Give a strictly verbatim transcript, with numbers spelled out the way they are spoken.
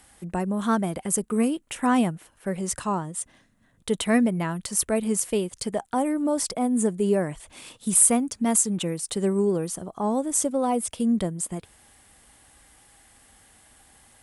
by Muhammad as a great triumph for his cause. Determined now to spread his faith to the uttermost ends of the earth, he sent messengers to the rulers of all the civilized kingdoms that